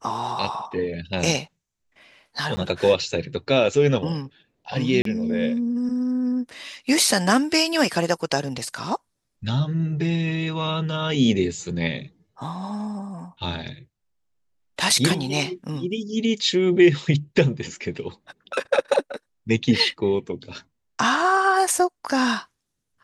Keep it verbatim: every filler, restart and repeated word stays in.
あっあて、あ、はい。ええ、なるほど。お腹壊したりとか、そういうのもうん。うあり得るので、ーん。よしさん、南米には行かれたことあるんですか？南米はないですね。ああはい。ー、確ギかにね。リギリ、うん。ギリギリ中米を行ったんですけど、メキシコとか。ああ、そっか。